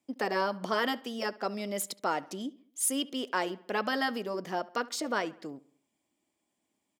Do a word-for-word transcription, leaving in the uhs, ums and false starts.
ನಂತರ ಭಾರತೀಯ communist party (CPI) ಪ್ರಬಲ ವಿರೋಧ ಪಕ್ಷವಾಯಿತು.